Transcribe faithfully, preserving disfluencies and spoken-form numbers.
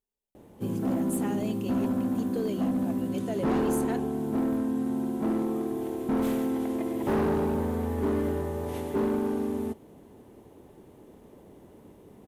Esperanzada en que el pitito de la camioneta le va a avisar.